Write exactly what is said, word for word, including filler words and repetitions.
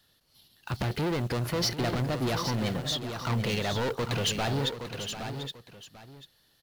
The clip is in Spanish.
A partir de entonces la banda viajó menos, aunque grabó otros varios otros varios otros varios